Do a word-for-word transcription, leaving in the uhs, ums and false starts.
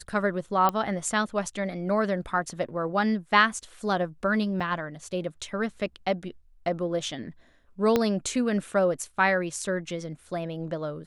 covered with lava, and the southwestern and northern parts of it were one vast flood of burning matter in a state of terrific eb- ebullition, rolling to and fro its fiery surges and flaming billows.